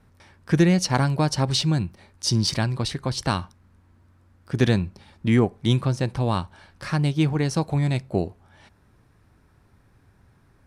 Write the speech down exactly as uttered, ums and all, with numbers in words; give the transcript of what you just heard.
그들의 자랑과 자부심은 진실한 것일 것이다. 그들은 뉴욕 링컨 센터와 카네기 홀에서 공연했고